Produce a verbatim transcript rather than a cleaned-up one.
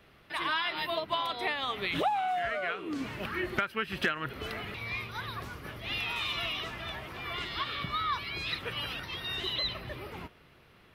On football television. Woo! There you go. Best wishes, gentlemen.